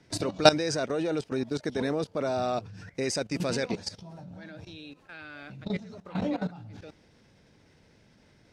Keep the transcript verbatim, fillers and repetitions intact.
nuestro plan de desarrollo, a los proyectos que tenemos para eh, satisfacerlas. Bueno, y uh, ¿a qué se compromete?